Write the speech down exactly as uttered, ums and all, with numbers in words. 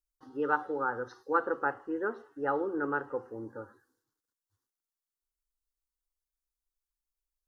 Lleva jugados cuatro partidos y aún no marcó puntos.